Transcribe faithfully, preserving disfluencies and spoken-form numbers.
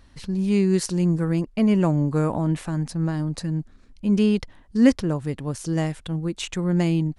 Little use lingering any longer on Phantom Mountain. Indeed, little of it was left on which to remain,